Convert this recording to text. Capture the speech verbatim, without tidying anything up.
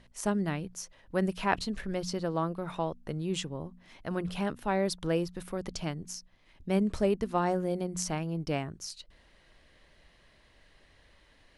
Some nights, when the captain permitted a longer halt than usual, and when campfires blazed before the tents, men played the violin and sang and danced.